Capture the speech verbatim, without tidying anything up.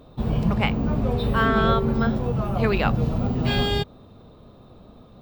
Okay. Um, here we go.